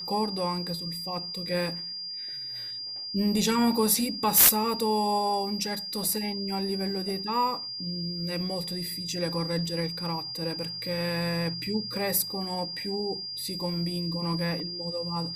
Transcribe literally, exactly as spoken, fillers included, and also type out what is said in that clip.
d'accordo anche sul fatto che, mm, diciamo così, passato un certo segno a livello di età, mm, è molto difficile correggere il carattere perché più crescono, più si convincono che il modo va-